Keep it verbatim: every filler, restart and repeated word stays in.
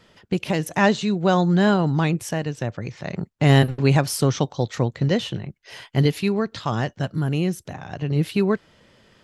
Because as you well know, mindset is everything. And we have social cultural conditioning. And if you were taught that money is bad, and if you were